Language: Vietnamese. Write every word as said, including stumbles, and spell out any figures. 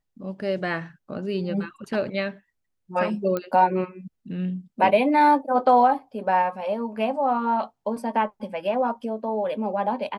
Ok bà, có gì nhờ bà Ừ. hỗ trợ nha. Xong Rồi, rồi. còn Ừ, bà tiếp. đến uh, Kyoto á thì bà phải ghé qua Osaka thì phải ghé qua Kyoto để mà qua đó để